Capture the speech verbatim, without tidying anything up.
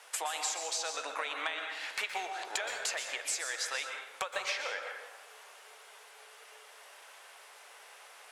Flying saucer, little green men. People don't take it seriously, but they should.